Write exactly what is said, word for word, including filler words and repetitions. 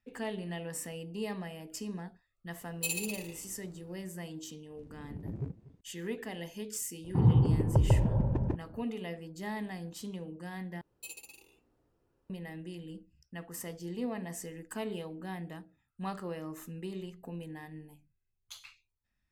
shirika linalosaidia mayatima na familia zisizojiweza nchini Uganda. Shirika la H C U lilianzishwa na kundi la vijana nchini Uganda kumi na mbili na kusajiliwa na serikali ya Uganda mwaka wa elfu mbili kumi na nne.